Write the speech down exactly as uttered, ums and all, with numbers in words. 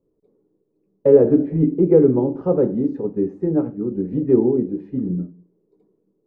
Elle a depuis également travaillé sur des scénarios de vidéos et de films.